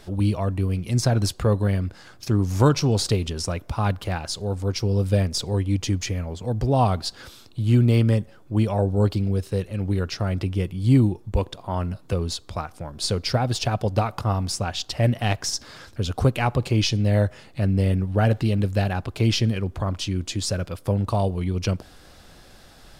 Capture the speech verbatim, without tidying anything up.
we are doing inside of this program through virtual stages like podcasts or virtual events or YouTube channels or blogs. You name it, we are working with it, and we are trying to get you booked on those platforms. So travis chappell dot com slash ten X. There's a quick application there, and then right at the end of that application, it'll prompt you to set up a phone call where you'll jump